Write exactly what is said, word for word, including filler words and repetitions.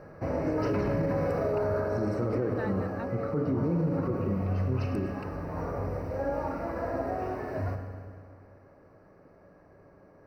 Jak chodzi jednym krokiem śmieszny.